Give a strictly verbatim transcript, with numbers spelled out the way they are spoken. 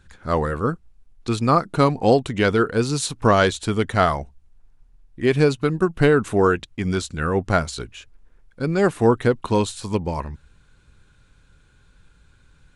however, does not come altogether as a surprise to the cow. It has been prepared for it in this narrow passage, and therefore kept close to the bottom.